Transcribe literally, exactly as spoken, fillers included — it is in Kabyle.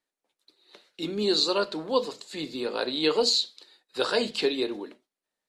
Imi yeẓra tewweḍ tfidi ɣer yiɣes, dɣa yekker yerwel.